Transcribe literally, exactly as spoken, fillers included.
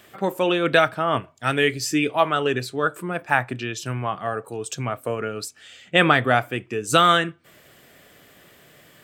portfolio dot com. On there you can see all my latest work, from my packages to my articles to my photos and my graphic design.